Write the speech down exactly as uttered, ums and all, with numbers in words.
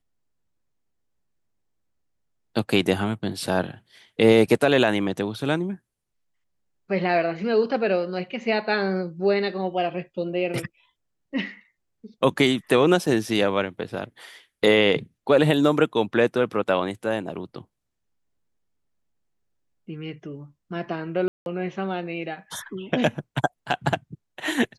Ok, déjame pensar. Eh, ¿qué tal el anime? ¿Te gusta el anime? Pues la verdad sí me gusta, pero no es que sea tan buena como para responder. Ok, te voy a una sencilla para empezar. Eh, ¿cuál es el nombre completo del protagonista de Naruto? Dime tú, matándolo de esa manera.